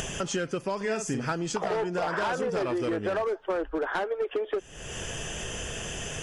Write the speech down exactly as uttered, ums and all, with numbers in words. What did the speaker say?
چه اتفاقی هستیم همیشه تمرین دهنده از اون طرف داره میاد. جناب اسماعیل پور همینه که